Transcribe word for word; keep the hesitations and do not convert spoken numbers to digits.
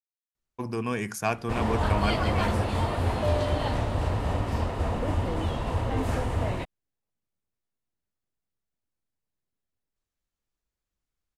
लोग दोनों एक साथ होना बहुत कमाल की बात है।